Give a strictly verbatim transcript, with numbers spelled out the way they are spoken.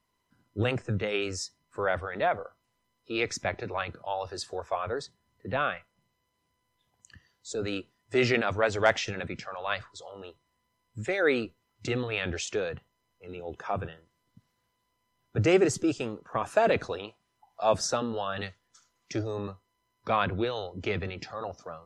length of days forever and ever. He expected, like all of his forefathers, to die. So the vision of resurrection and of eternal life was only very dimly understood in the Old Covenant. But David is speaking prophetically of someone to whom God will give an eternal throne.